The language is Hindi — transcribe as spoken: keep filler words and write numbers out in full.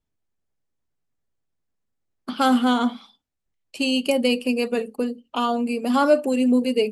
हाँ हाँ, ठीक है, देखेंगे, बिल्कुल आऊंगी मैं। हाँ, मैं पूरी मूवी देख